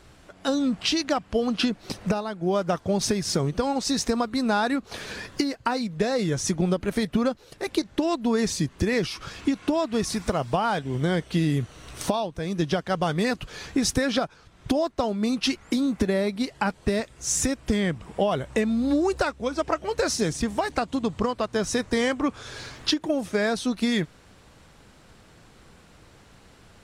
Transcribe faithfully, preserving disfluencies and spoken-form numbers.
antiga ponte da Lagoa da Conceição. Então é um sistema binário e a ideia, segundo a prefeitura, é que todo esse trecho e todo esse trabalho, né, que falta ainda de acabamento, esteja totalmente entregue até setembro. Olha, é muita coisa para acontecer. Se vai estar tudo pronto até setembro, te confesso que